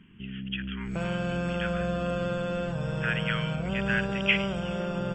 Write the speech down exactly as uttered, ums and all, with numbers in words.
که تو میرود دریا یه درد چی